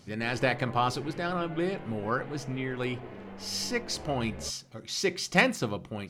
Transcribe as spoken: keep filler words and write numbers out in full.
The NASDAQ Composite was down a bit more. It was nearly six points, or six tenths of a point